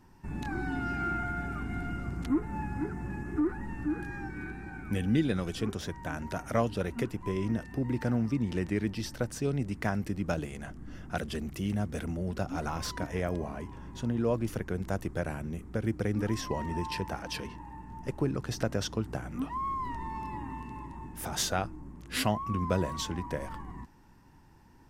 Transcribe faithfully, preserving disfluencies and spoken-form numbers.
Nel millenovecentosettanta Roger e Katy Payne pubblicano un vinile di registrazioni di canti di balena. Argentina, Bermuda, Alaska e Hawaii sono i luoghi frequentati per anni per riprendere i suoni dei cetacei. È quello che state ascoltando. Fa ça, chant d'une baleine solitaire.